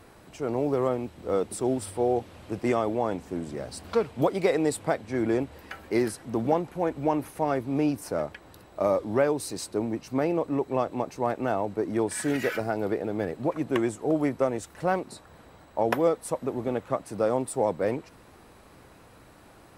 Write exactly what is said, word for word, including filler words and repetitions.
And all their own uh, tools for the D I Y enthusiast. Good. What you get in this pack, Julian, is the one point one five metre uh, rail system, which may not look like much right now, but you'll soon get the hang of it in a minute. What you do is, all we've done is clamped our worktop that we're going to cut today onto our bench.